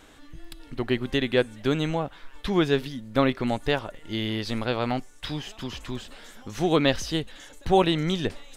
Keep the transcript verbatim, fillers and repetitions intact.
Donc écoutez les gars, donnez-moi tous vos avis dans les commentaires et j'aimerais vraiment tous, tous, tous vous remercier pour les mille